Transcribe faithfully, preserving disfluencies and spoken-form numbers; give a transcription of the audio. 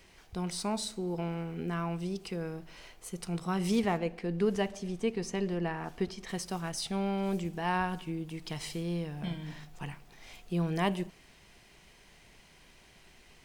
dans le sens où on a envie que cet endroit vive avec d'autres activités que celles de la petite restauration, du bar, du, du café, euh, mmh. voilà. Et on a du